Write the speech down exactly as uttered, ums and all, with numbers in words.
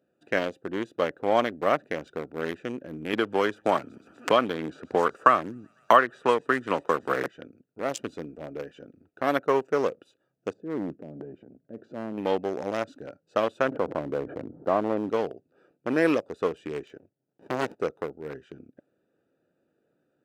Cast produced by Koenig Broadcast Corporation and Native Voice One. Funding support from Arctic Slope Regional Corporation, Rasmussen Foundation, ConocoPhillips, the Theory Foundation, ExxonMobil Alaska, South Central Foundation, Donlin Gold, Maneluk Association, Foresta Corporation,